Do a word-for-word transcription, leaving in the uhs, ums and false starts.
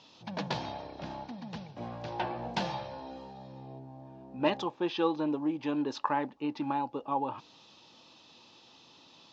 Met officials in the region described eighty mile per hour